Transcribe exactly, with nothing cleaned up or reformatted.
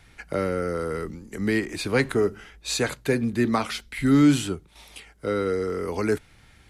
Euh, mais c'est vrai que certaines démarches pieuses euh, relèvent